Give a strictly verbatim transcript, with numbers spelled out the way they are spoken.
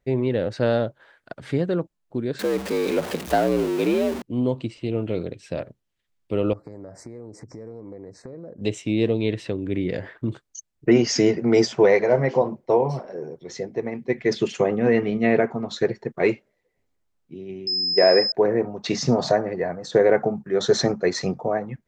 Sí, mira, o sea, fíjate lo curioso de que los que estaban en Hungría no quisieron regresar, pero los que nacieron y se criaron en Venezuela decidieron irse a Hungría. Sí, sí, mi suegra me contó eh, recientemente que su sueño de niña era conocer este país. Y ya después de muchísimos años, ya mi suegra cumplió sesenta y cinco años